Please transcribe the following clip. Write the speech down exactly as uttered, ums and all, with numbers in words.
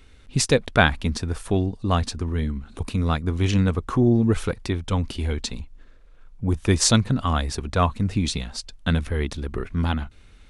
He stepped back into the full light of the room, looking like the vision of a cool, reflective Don Quixote, with the sunken eyes of a dark enthusiast and a very deliberate manner.